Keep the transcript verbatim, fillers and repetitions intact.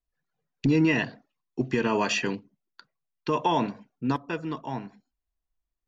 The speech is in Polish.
— Nie, nie — upierała się. — To on, na pewno on.